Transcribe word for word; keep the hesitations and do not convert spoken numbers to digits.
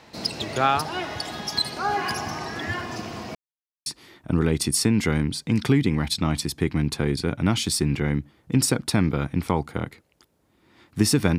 and related syndromes, including retinitis pigmentosa and Usher syndrome, in September in Falkirk. This event